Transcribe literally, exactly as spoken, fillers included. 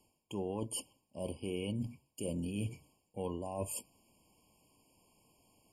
Dod yr hen geni olaf.